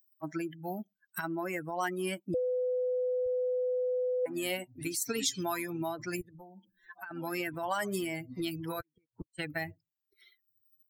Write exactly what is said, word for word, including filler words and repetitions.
modlitbu a moje volanie nie vyslíš moju modlitbu a moje volanie nech dôjde ku tebe.